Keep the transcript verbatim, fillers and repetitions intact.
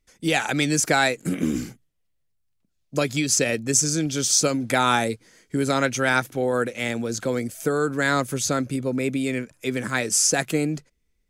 Yeah, I mean, this guy, like you said, this isn't just some guy who was on a draft board and was going third round for some people, maybe even high as second.